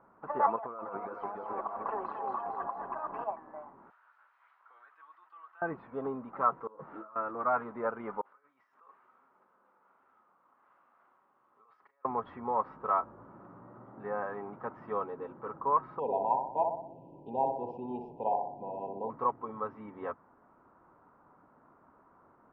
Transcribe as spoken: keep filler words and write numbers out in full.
Partiamo con la navigazione. Come avete potuto notare ci viene indicato l'orario di arrivo previsto. Lo schermo ci mostra l'indicazione del percorso, la mappa. In alto a sinistra, eh, non troppo invasivi,